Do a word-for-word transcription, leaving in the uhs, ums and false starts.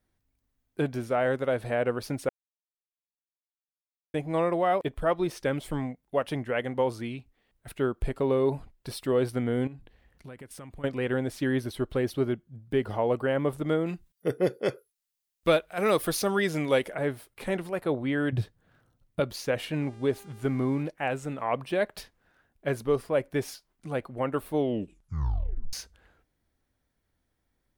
a desire that I've had ever since I've been thinking on it a while. It probably stems from watching Dragon Ball Z after Piccolo destroys the moon. Like at some point later in the series, it's replaced with a big hologram of the moon. But I don't know, for some reason, like I've kind of like a weird obsession with the moon as an object, as both like this like wonderful